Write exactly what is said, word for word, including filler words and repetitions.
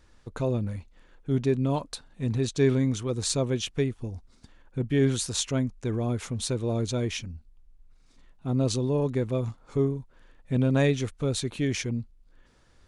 colony, who did not, in his dealings with a savage people, abuse the strength derived from civilization, and as a lawgiver who, in an age of persecution,